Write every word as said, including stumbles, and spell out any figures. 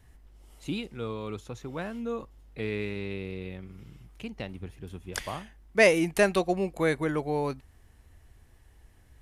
Sì, lo, lo sto seguendo. E... Che intendi per filosofia qua? Beh, intendo comunque quello co-